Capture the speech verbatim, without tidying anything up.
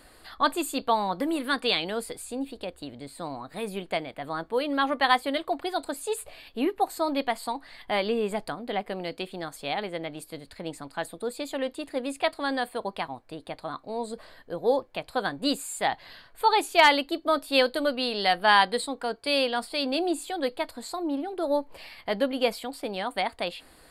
Anticipant en deux mille vingt et un une hausse significative de son résultat net avant impôt et une marge opérationnelle comprise entre six et huit pour cent dépassant euh, les attentes de la communauté financière. Les analystes de Trading Central sont haussiers sur le titre et visent quatre-vingt-neuf euros quarante et quatre-vingt-onze euros quatre-vingt-dix. Faurecia, l'équipementier automobile, va de son côté lancer une émission de quatre cents millions d'euros d'obligations seniors vertes à échéance